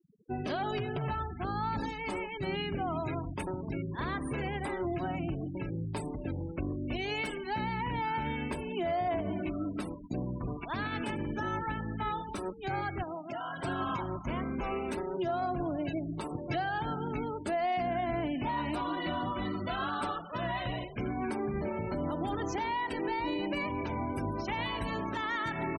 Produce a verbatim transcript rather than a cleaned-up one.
though you don't call anymore, I sit and wait in vain. I guess I'll rap on your door, tap on your window pane. Tap on your window pane. I wanna tell you, baby, change inside the